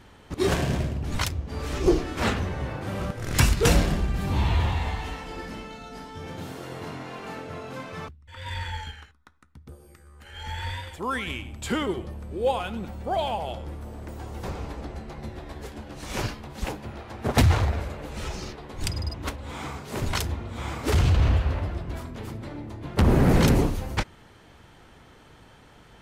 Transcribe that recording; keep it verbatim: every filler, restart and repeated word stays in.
Three, two, one, brawl!